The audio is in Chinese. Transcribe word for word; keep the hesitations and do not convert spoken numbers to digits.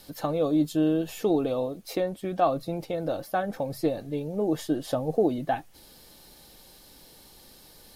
曾有一支戍流迁居到今天的三重县铃鹿市神户一带。